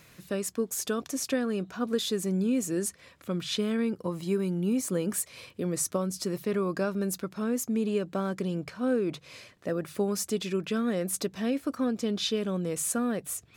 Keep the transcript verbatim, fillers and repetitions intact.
Facebook stopped Australian publishers and users from sharing or viewing news links in response to the federal government's proposed media bargaining code that would force digital giants to pay for content shared on their sites.